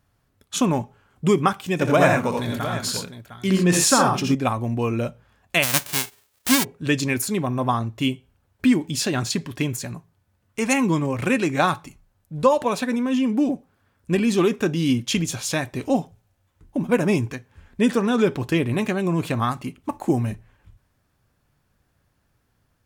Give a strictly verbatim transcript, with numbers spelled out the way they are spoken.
Sono due macchine da guerra Goten e Trunks. Il messaggio di Dragon Ball è che più le generazioni vanno avanti, più i Saiyan si potenziano e vengono relegati dopo la saga di Majin Buu nell'isoletta di C diciassette. Oh, oh, ma veramente? Nel torneo del potere neanche vengono chiamati? Ma come?